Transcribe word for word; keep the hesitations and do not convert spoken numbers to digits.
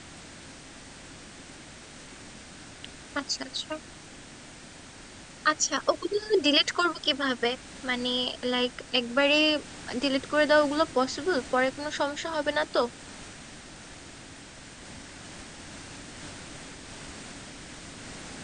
আচ্ছা আচ্ছা। আচ্ছা, ওগুলো ডিলিট করব কিভাবে? মানে লাইক একবারে ডিলিট করে দাও, ওগুলো পসিবল? পরে কোনো সমস্যা হবে না তো?